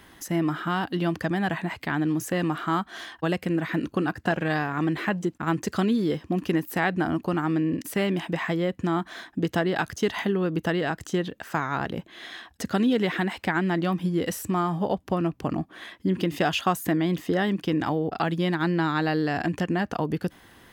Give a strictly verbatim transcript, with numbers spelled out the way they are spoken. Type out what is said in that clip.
مسامحة. اليوم كمان رح نحكي عن المسامحة، ولكن رح نكون أكتر عم نحدد عن تقنية ممكن تساعدنا أن نكون عم نسامح بحياتنا بطريقة كتير حلوة، بطريقة كتير فعالة. التقنية اللي حنحكي عنها اليوم هي اسمها هوبونوبونو. يمكن في أشخاص سامعين فيها، يمكن أو قاريين عنها على الانترنت أو بكتب.